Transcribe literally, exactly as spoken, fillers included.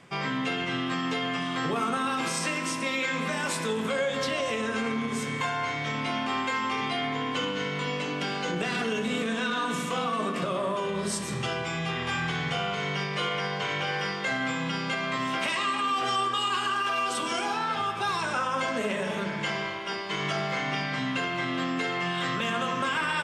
One of sixteen Vestal virgins that are leaving out for the coast. And all of my eyes were open, yeah.